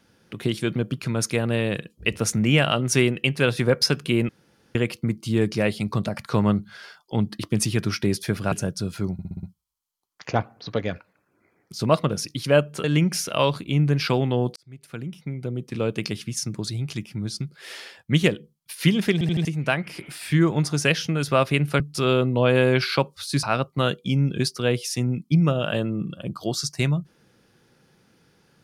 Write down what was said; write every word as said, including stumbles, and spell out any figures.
okay, ich würde mir BigCommerce gerne etwas näher ansehen, entweder auf die Website gehen, direkt mit dir gleich in Kontakt kommen und ich bin sicher, du stehst für Freizeit zur Verfügung. Klar, super gern. So machen wir das. Ich werde Links auch in den Shownotes mit verlinken, damit die Leute gleich wissen, wo sie hinklicken müssen. Michael, vielen, vielen herzlichen Dank für unsere Session. Es war auf jeden Fall, äh, neue Shop-Partner in Österreich sind immer ein, ein großes Thema.